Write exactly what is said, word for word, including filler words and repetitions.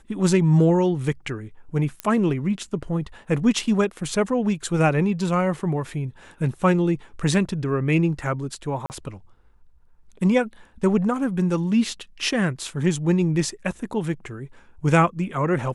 It was a moral victory when he finally reached the point at which he went for several weeks without any desire for morphine, and finally presented the remaining tablets to a hospital. And yet there would not have been the least chance for his winning this ethical victory without the outer help